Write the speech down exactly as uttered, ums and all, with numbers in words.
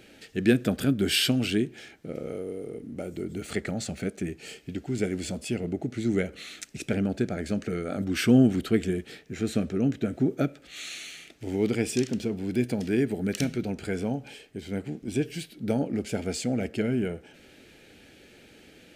eh bien, est en train de changer euh, bah de, de fréquence, en fait, et, et du coup, vous allez vous sentir beaucoup plus ouvert. Expérimentez, par exemple, un bouchon, vous trouvez que les, les choses sont un peu longues, puis tout d'un coup, hop, vous vous redressez, comme ça, vous vous détendez, vous remettez un peu dans le présent, et tout d'un coup, vous êtes juste dans l'observation, l'accueil.